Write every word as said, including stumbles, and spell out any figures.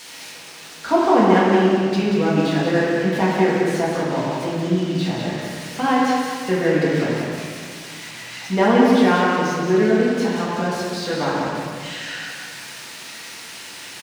Coco and Natalie do love each other. In fact, they're inseparable. They need each other. But they're very different. Nellie's job is literally to help us survive.